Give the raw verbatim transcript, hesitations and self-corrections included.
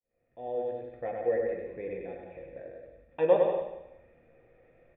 all just prep work and creating that canvas. I'm also